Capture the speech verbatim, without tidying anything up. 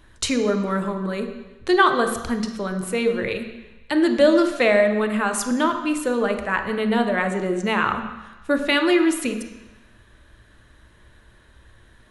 Two were more homely, though not less plentiful and savory, and the bill of fare in one house would not be so like that in another as it is now, for family receipts